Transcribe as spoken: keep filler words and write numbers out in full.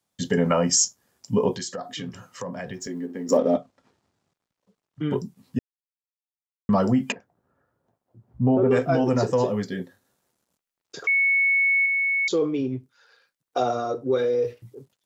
has been a nice little distraction from editing and things like that. Mm. But yeah, my week more than I, more than I thought I was doing. So a meme uh, where